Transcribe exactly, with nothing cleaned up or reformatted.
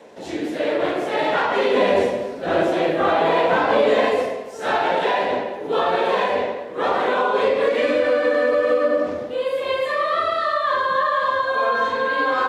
Tuesday, Wednesday, happy days. Thursday, Friday, happy days. Saturday, what a day. Rock and roll week with you. This is all.